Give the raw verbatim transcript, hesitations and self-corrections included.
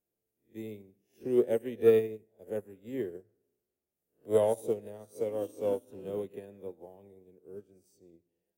being true every day of every year, we also now set ourselves to know again the longing and urgency